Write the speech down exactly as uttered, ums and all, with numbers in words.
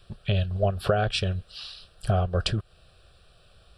in one fraction um, or two